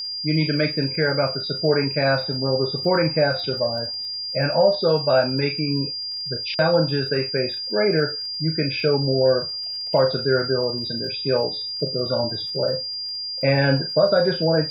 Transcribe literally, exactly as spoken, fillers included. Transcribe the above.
you need to make them care about the supporting cast and will the supporting cast survive. And also by making the challenges they face greater, you can show more parts of their abilities and their skills, put those on display. And plus, I just wanted